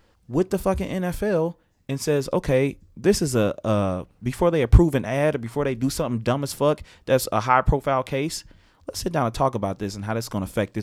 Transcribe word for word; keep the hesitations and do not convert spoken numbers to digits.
with the fucking N F L and says, okay, this is a, uh, before they approve an ad or before they do something dumb as fuck, that's a high profile case, let's sit down and talk about this and how this is going to affect this